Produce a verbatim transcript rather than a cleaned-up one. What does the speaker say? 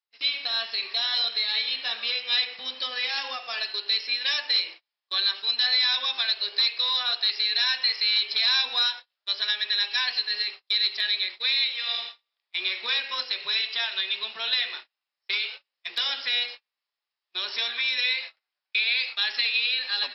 Cercada, donde ahí también hay puntos de agua para que usted se hidrate, con la funda de agua para que usted coja, usted se hidrate, se eche agua, no solamente en la cara, si usted se quiere echar en el cuello, en el cuerpo, se puede echar, no hay ningún problema, ¿sí? Entonces, no se olvide que va a seguir a la